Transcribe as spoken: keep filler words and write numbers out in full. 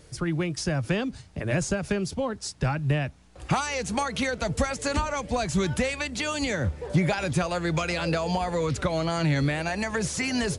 three Winks F M and S F M sports dot net. Hi, it's Mark here at the Preston Autoplex with David Junior You got to tell everybody on Delmarva what's going on here, man. I've never seen this